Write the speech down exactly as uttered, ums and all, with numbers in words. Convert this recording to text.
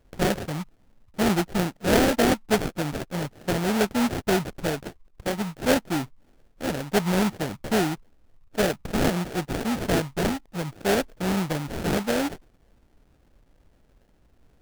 person soon became rather distant in a funny-looking stagecoach covered jerky. Had a good name for it, too. For at times its seaside bench went forth aimed on cowboys.